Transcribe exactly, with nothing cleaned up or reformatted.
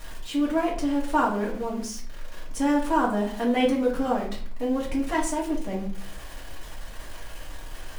She would write to her father at once, to her father and Lady Macleod, and would confess everything.